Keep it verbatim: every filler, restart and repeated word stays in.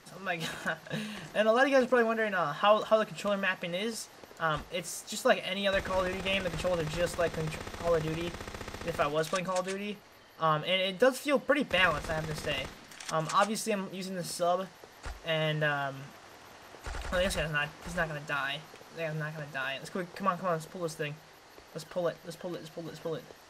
Oh my god. And a lot of you guys are probably wondering uh, how, how the controller mapping is. Um, it's just like any other Call of Duty game. The controls are just like Call of Duty, if I was playing Call of Duty. Um, and it does feel pretty balanced, I have to say. Um, obviously, I'm using the sub, and um, well, this guy's not, he's not gonna die. This guy's not gonna die. Let's go. Come on, come on. Let's pull this thing. Let's pull it. Let's pull it. Let's pull it. Let's pull it.